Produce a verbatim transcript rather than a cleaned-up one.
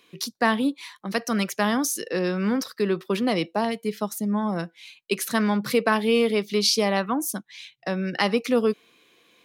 Quitte Paris, en fait, ton expérience euh, montre que le projet n'avait pas été forcément euh, extrêmement préparé, réfléchi à l'avance. Euh, avec le recul,